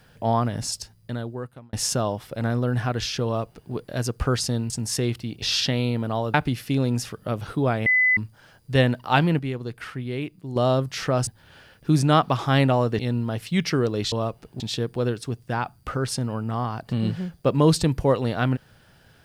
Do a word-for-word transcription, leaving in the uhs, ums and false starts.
honest, and I work on myself, and I learn how to show up w- as a person in safety, shame, and all of the happy feelings for, of who I am, then I'm going to be able to create love, trust, who's not behind all of it in my future relationship, whether it's with that person or not. Mm-hmm. But most importantly, I'm